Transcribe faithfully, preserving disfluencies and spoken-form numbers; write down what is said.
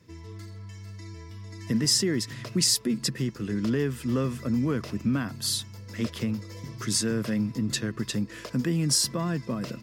In this series, we speak to people who live, love and work with maps, making, preserving, interpreting and being inspired by them.